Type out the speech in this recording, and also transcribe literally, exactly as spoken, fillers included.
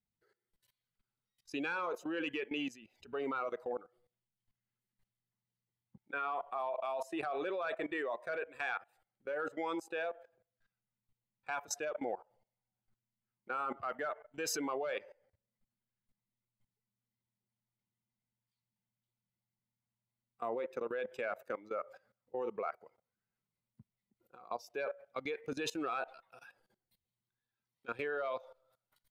See, now it's really getting easy to bring them out of the corner. Now, I'll, I'll see how little I can do. I'll cut it in half. There's one step, half a step more. Now, I'm, I've got this in my way. I'll wait till the red calf comes up, or the black one. I'll step, I'll get position right. Now here I'll